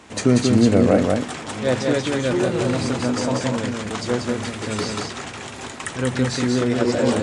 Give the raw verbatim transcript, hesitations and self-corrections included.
two H meter, right? right? Yeah, two H meter. That must have done something with the observer because I don't think she really has any.